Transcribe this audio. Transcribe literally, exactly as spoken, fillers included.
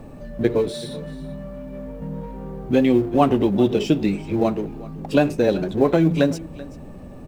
Because when you want to do bhuta shuddhi, you want to cleanse the elements. What are you cleansing?